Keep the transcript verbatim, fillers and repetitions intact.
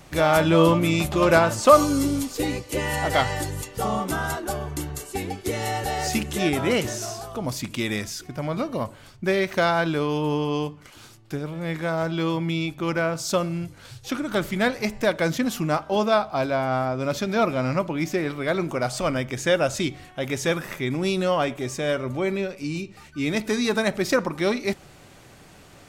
Regalo mi corazón. Si quieres, acá. Tómalo. Si quieres. Si quieres. ¿Cómo si quieres? ¿Que estamos locos? Déjalo. Te regalo mi corazón. Yo creo que al final esta canción es una oda a la donación de órganos, ¿no? Porque dice, regalo un corazón, hay que ser así, hay que ser genuino, hay que ser bueno. Y, y en este día tan especial, porque hoy es